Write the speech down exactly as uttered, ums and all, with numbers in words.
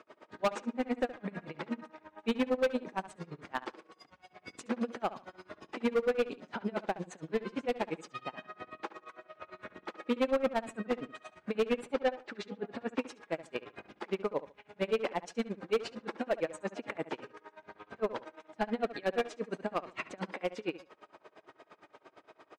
워싱턴에서 보내드리는 비리보그리 박수입니다. 지금부터 비리보그리 저녁 방송을 시작하겠습니다. 비리보그리 방송은 매일 새벽 두 시부터 세 시까지, 그리고 매일 아침 네 시부터 여섯 시까지, 또 저녁 여덟 시부터 자정까지